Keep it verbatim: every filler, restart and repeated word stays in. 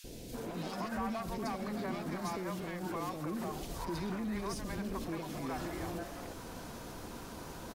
और दादा को मैं अपने चैनल के माध्यम से प्रणाम करता हूँ, जिन्होंने मेरे सपने को पूरा किया।